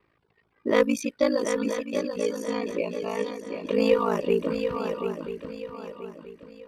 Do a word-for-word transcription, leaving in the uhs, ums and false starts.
La visita a la zona empieza a viajar río arriba.